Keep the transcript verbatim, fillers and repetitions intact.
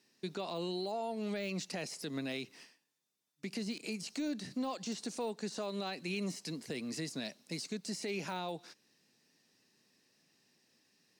We've got a long-range testimony, because it's good not just to focus on like the instant things, isn't it? It's good to see how